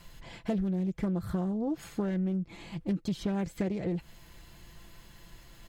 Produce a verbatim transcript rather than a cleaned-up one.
هل هنالك مخاوف من انتشار سريع